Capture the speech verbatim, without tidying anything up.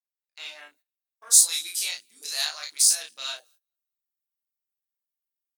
And personally, we can't do that, like we said, but